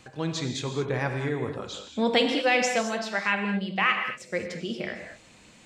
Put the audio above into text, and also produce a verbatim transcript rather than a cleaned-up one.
Lindsay, it's so good to have you here with us. Well, thank you guys so much for having me back. It's great to be here.